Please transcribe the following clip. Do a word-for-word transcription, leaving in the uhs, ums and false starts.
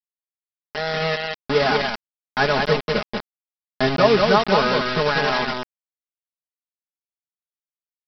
Yeah, I don't think so. And those numbers around